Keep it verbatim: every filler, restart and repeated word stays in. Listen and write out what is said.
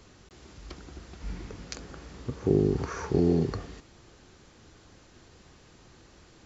фу фу